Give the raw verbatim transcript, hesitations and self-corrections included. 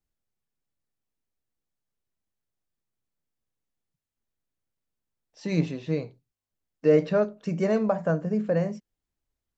Sí, sí, sí. De hecho, sí tienen bastantes diferencias.